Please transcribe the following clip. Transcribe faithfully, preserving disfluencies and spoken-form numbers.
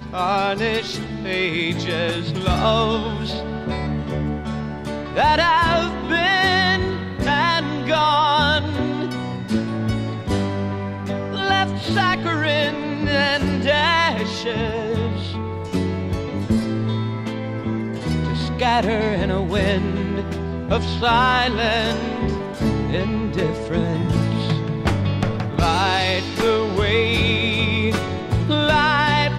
Honest ages loves that have been and gone, left saccharine and ashes to scatter in a wind of silent indifference. Light the way, light